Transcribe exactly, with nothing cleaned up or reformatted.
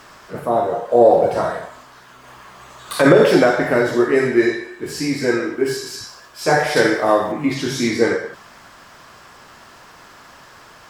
and a father all the time. I mention that because we're in the, the season, this section of the Easter season,